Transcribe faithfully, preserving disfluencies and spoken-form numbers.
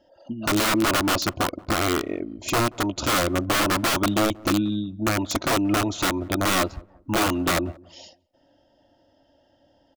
Han lämnade dem alltså på, på fjorton och tre, men banan var väl lite någon sekund långsam den här måndagen.